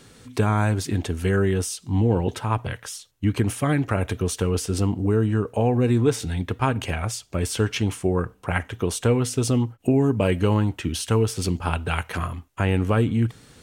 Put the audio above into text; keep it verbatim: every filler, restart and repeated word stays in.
dives into various moral topics. You can find Practical Stoicism where you're already listening to podcasts by searching for Practical Stoicism or by going to stoicism pod dot com. I invite you